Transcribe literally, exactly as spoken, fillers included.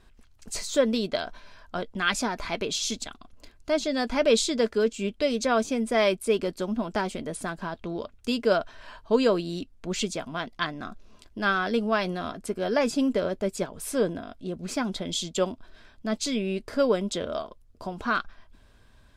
顺利的呃拿下台北市长。但是呢，台北市的格局对照现在这个总统大选的萨卡都，第一个侯友宜不是蒋万安呐、啊，那另外呢，这个赖清德的角色呢也不像陈时中，那至于柯文哲、哦、恐怕